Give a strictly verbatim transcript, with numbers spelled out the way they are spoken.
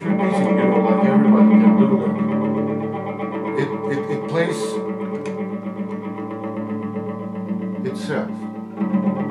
Too busy together like everybody can do that. It, it, it plays itself.